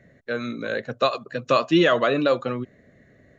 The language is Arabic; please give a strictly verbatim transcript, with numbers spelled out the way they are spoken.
كان كان تق- كان تقطيع، وبعدين لو كانوا